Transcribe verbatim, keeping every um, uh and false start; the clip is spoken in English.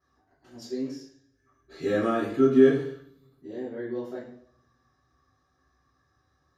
How's things? Yeah, mate. Good, you? Yeah, very well, thank